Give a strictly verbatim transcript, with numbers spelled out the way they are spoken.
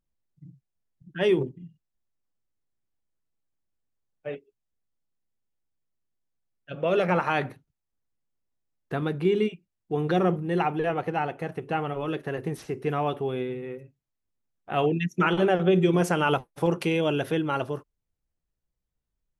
ايوه ايوه. طب بقول لك على حاجه، طب ما تجيلي ونجرب نلعب لعبه كده على الكارت بتاعي، ما انا بقول لك ثلاثين ستين اهوت و... او نسمع لنا فيديو مثلا على فور كيه ولا فيلم على فور كيه.